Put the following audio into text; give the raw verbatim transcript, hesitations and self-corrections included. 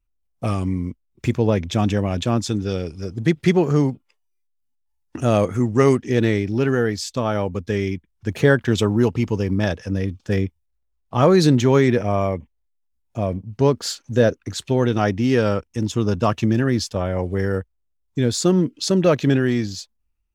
um, people like John Jeremiah Johnson, the the, the people who uh, who wrote in a literary style, but they the characters are real people they met, and they they. I always enjoyed uh, uh, books that explored an idea in sort of the documentary style, where you know some some documentaries